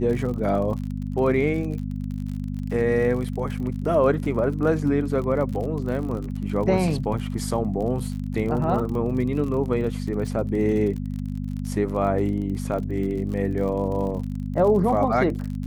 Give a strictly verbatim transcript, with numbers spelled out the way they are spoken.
a jogar, ó. Porém, é um esporte muito da hora e tem vários brasileiros agora bons, né, mano? Que jogam tem. Esses esportes que são bons. Tem uhum. um, um menino novo aí, acho que você vai saber. Você vai saber melhor. É o João falar. Fonseca.